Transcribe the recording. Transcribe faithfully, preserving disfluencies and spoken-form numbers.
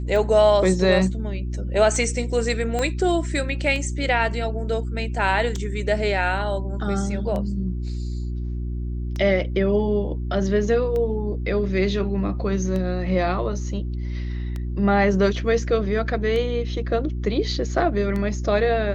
Eu gosto, Pois é. gosto muito. Eu assisto, inclusive, muito filme que é inspirado em algum documentário de vida real, alguma coisa assim, eu Ah, gosto. é, eu às vezes eu, eu vejo alguma coisa real assim, mas da última vez que eu vi eu acabei ficando triste, sabe? Era uma história